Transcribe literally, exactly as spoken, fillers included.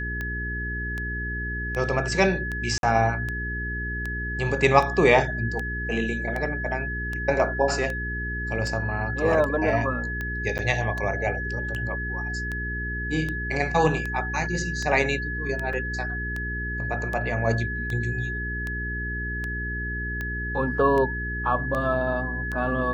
Ya, otomatis kan bisa nyempetin waktu ya untuk keliling, karena kan kadang kita nggak puas ya kalau sama Iya keluarga bener ya, bang. jatuhnya sama keluarga lah gitu kan kadang nggak puas. Jadi pengen tahu nih apa aja sih selain itu tuh yang ada di sana, tempat-tempat yang wajib dikunjungi. Untuk abang kalau